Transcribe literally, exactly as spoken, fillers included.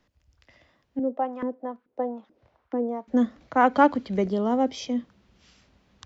Ну, понятно, поня- понятно. А как у тебя дела вообще?